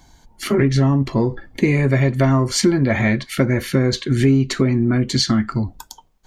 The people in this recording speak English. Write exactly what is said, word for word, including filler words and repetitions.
For example, the overhead valve cylinder head for their first V-twin motorcycle.